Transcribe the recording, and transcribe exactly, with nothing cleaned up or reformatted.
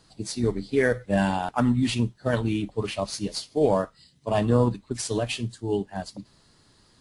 You can see over here that I'm using currently Photoshop C S four, but I know the quick selection tool has